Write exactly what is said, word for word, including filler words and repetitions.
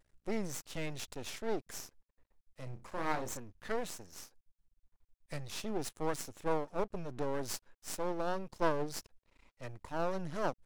these changed to shrieks and cries and curses, and she was forced to throw open the doors so long closed and call in help